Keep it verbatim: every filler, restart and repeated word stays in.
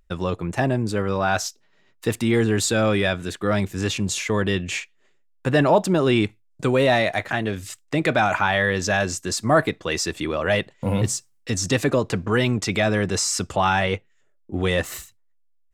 of locum tenens over the last fifty years or so. You have this growing physicians shortage. But then ultimately, the way I, I kind of think about hire is as this marketplace, if you will, right? Mm-hmm. It's it's difficult to bring together this supply with